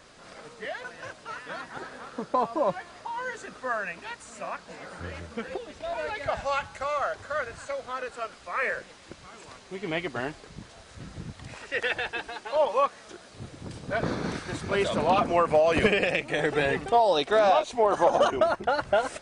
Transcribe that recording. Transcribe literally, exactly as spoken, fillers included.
Again? Oh. My car isn't burning. That sucks. I like a hot car. A car that's so hot it's on fire. We can make it burn. Oh, look. That displaced a lot more volume. Garbage. Holy crap. Much more volume.